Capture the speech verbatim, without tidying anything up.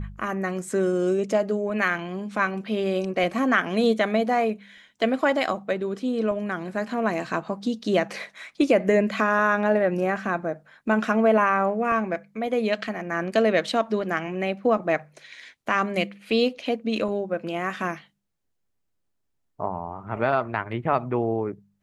อ่านหนังสือ จะดูหนัง ฟังเพลง แต่ถ้าหนังนี่จะไม่ได้ จะไม่ค่อยได้ออกไปดูที่โรงหนังสักเท่าไหร่อะค่ะ เพราะขี้เกียจ ขี้เกียจเดินทาง อะไรแบบเนี้ยค่ะ แบบบางครั้งเวลาว่างแบบไม่ได้เยอะขนาดนั้น ก็เลยแบบชอบดูหนังในพวกแบบตาม Netflix เอช บี โอ แบบเนี้ยค่ะ อ๋อครับแล้วแบบหนังที่ชอบดู